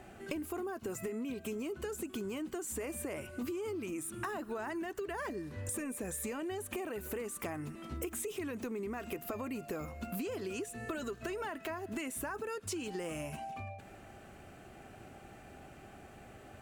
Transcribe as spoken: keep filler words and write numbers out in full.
En formatos de mil quinientos y quinientos centilitros. Bielis, agua natural. Sensaciones que refrescan. Exígelo en tu minimarket favorito. Bielis, producto y marca de Sabro Chile.